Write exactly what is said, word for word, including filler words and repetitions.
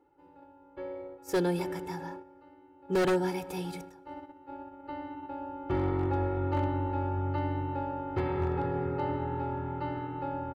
その館は呪われていると。